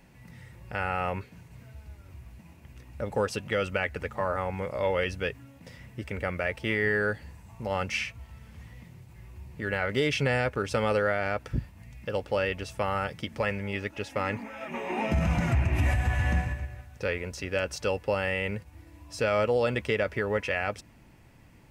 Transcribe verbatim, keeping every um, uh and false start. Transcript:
Um, of course, it goes back to the car home always, but you can come back here, launch your navigation app or some other app. It'll play just fine, keep playing the music just fine. So you can see that's still playing. So it'll indicate up here which apps.